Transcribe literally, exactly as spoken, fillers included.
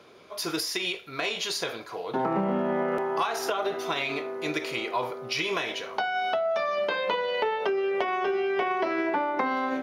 to the C major seven chord, I started playing in the key of G major.